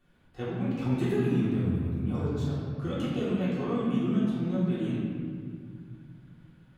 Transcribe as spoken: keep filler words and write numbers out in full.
대부분 경제적인 이유 때문이거든요. 그렇죠. 그렇기 때문에 결혼을 미루는 청년들이